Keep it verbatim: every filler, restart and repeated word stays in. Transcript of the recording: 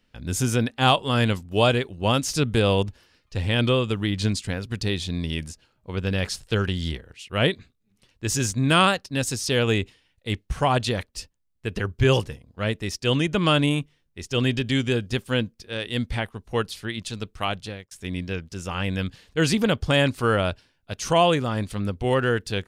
And this is an outline of what it wants to build to handle the region's transportation needs over the next thirty years, right? This is not necessarily a project that they're building, right? They still need the money. They still need to do the different uh, impact reports for each of the projects. They need to design them. There's even a plan for a, a trolley line from the border to